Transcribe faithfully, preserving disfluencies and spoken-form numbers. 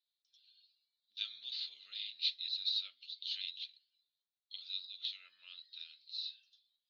The Mufu Range is a sub-range of the Luxura Mountains.